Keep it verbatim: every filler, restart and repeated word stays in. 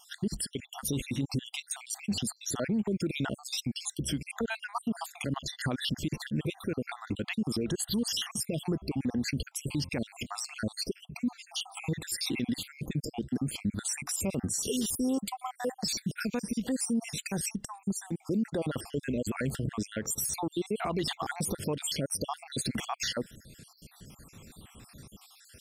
Sagen und du den Nachrichten diesbezüglich oder eine massenhaften grammatikalischen Fehler in der Wechselrückgang bedenken solltest, so ist das noch mit dummen Menschen tatsächlich gar nicht massenhaft. Das ist ähnlich wie den seltenen Film des Sixth Sense. Ich sehe dumme Menschen, aber sie wissen nicht, dass sie dumm sind. Wenn du deiner Freundin also einfach nur sagst, sorry, aber ich habe Angst davor, dass Schatz da ist, dass du Grab schafft.